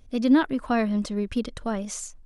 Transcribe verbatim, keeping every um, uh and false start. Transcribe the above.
They did not require him to repeat it twice.